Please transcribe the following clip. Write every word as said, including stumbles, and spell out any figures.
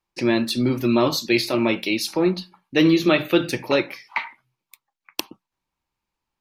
command to move the mouse based on my gaze point, then use my foot to click.